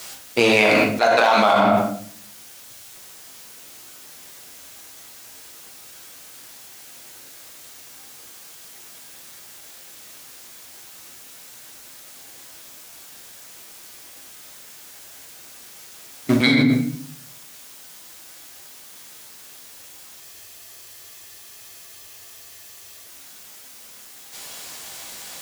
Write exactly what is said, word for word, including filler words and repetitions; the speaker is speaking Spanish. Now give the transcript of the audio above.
eh, la trama. Uh-huh.